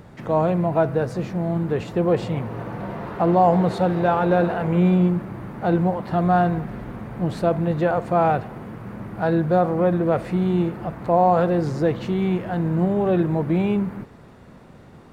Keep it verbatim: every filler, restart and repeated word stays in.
گاه مقدسشون داشته باشیم. اللهم صل علی الامین المؤتمن موسی بن جعفر البر الوفی الطاهر الزکی النور المبین